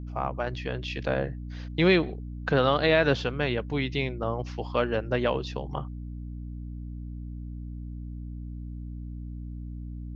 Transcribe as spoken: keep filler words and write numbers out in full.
法完全取代，因为可能 A I 的审美也不一定能符合人的要求嘛。